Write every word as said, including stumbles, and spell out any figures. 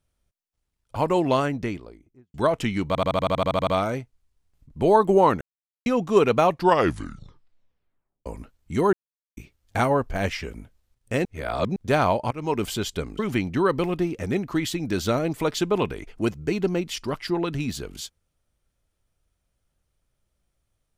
AutoLine Daily is brought to you by BorgWarner. Feel good about driving. Your our passion. And Dow Automotive Systems, proving durability and increasing design flexibility with Betamate structural adhesives.